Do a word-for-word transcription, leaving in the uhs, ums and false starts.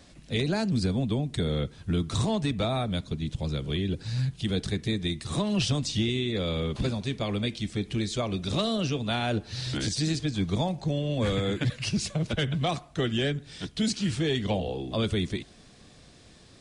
Et là, nous avons donc euh, le grand débat, mercredi trois avril, qui va traiter des grands chantiers euh, présentés par le mec qui fait tous les soirs le grand journal. Oui. C'est ces espèces de grands cons euh, qui s'appelle Marc Collienne. Tout ce qu'il fait est grand. Oh. Ah, mais enfin, il fait...